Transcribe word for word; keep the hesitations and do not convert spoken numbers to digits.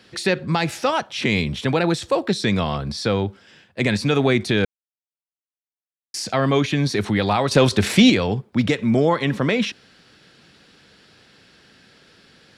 except my thought changed and what I was focusing on. So again, it's another way to our emotions. If we allow ourselves to feel, we get more information.